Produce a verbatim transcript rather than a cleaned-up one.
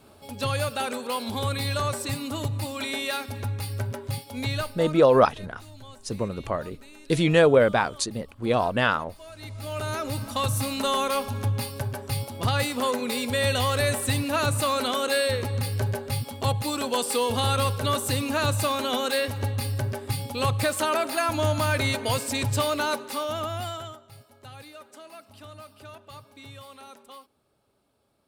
Maybe all right enough, said one of the party, if you know whereabouts in it we are now.